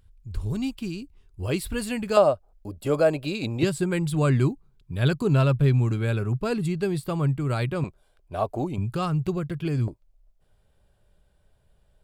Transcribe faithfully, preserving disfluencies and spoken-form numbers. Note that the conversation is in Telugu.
ధోనీకి వైస్ ప్రెసిడెంట్గా ఉద్యోగానికి ఇండియా సిమెంట్స్ వాళ్ళు నెలకు నలభై మూడు వేల రూపాయలు జీతం ఇస్తాం అంటూ రాయటం నాకు ఇంకా అంతుబట్టట్లేదు.